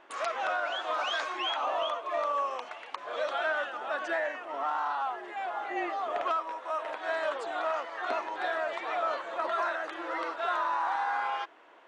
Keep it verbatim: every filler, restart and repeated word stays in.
Eu quero pra te empurrar! Vamos, vamos, meu tio! Vamos, meu tio! Não para de lutar!